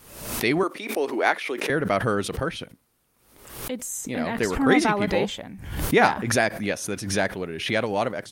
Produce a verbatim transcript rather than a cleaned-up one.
they were people who actually cared about her as a person. It's you know, they were crazy validation. people. Yeah, yeah, exactly. Yes, that's exactly what it is. She had a lot of external